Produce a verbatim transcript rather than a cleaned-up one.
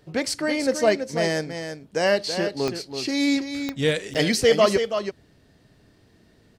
Big screen, Big screen it's like, it's man, like, man, that, that shit looks shit cheap. cheap. Yeah, and yeah. you saved and all you your. Saved all your